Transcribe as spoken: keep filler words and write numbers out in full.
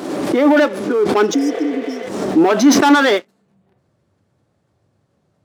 ये गोटे पंचायत मझी स्थान